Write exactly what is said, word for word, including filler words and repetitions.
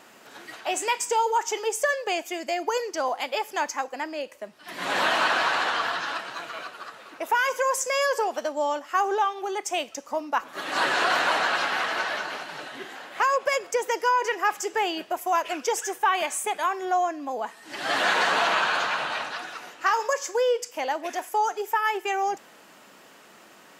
Is next door watching me sunbathe through their window, and if not, how can I make them? If I throw snails over the wall, how long will it take to come back? How big does the garden have to be before I can justify a sit-on lawnmower? How much weed killer would a forty-five-year-old